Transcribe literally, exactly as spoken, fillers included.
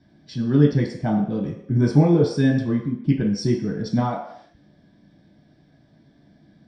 It really takes accountability, because it's one of those sins where you can keep it in secret. It's not